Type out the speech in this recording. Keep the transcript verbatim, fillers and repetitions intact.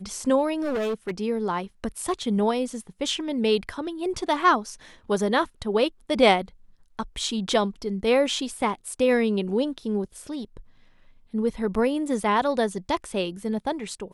snoring away for dear life, but such a noise as the fisherman made coming into the house was enough to wake the dead. Up she jumped, and there she sat staring and winking with sleep, and with her brains as addled as a duck's eggs in a thunderstorm.